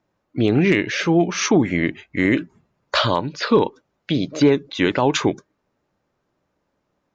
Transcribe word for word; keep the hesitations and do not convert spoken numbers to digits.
明日书数语于堂侧壁间绝高处。